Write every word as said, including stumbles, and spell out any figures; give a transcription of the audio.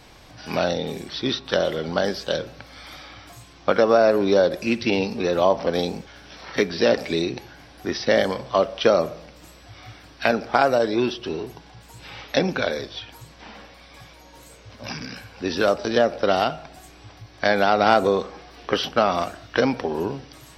my sister and myself, whatever we are eating, we are offering exactly the same hot chop. And father used to encourage. This Rath Yatra and Radha Krishna temple